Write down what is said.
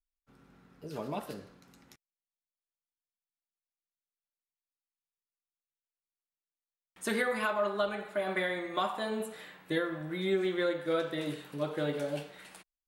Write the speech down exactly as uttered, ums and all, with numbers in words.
There's one muffin. So here we have our lemon cranberry muffins. They're really, really good. They look really good.